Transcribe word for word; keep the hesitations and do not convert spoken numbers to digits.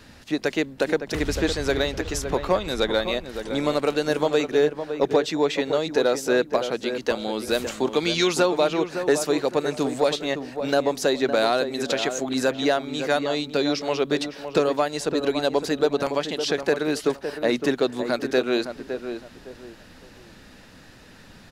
Takie, takie, takie bezpieczne zagranie, takie spokojne zagranie, mimo naprawdę nerwowej gry opłaciło się. No i teraz Pasza dzięki temu z M cztery i już zauważył swoich oponentów właśnie na bombside B, ale w międzyczasie Fugli zabija Micha, no i to już może być torowanie sobie drogi na bombside B, bo tam właśnie trzech terrorystów i tylko dwóch antyterrorystów.